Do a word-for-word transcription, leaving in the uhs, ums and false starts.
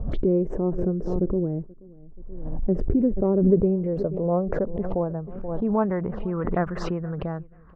Day saw some slip away. As Peter thought of the dangers of the long trip before them, he wondered if he would ever see them again.